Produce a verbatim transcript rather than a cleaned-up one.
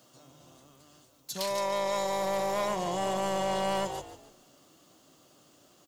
تا